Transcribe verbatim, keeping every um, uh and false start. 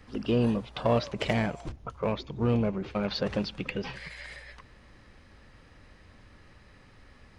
the game of toss the cat across the room every five seconds because